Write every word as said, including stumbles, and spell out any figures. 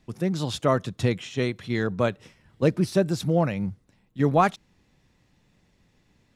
Well, things will start to take shape here. But like we said this morning, you're watching